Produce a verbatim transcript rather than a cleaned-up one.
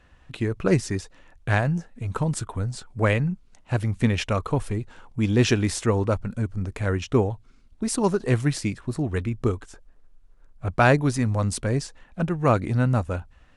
secure places, and, in consequence, when, having finished our coffee, we leisurely strolled up and opened the carriage door, we saw that every seat was already booked. A bag was in one space and a rug in another,